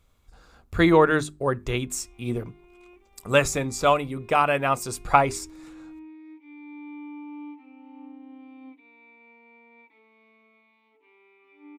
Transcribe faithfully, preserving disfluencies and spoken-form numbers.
pre-orders or dates either. Listen, Sony, you gotta announce this price.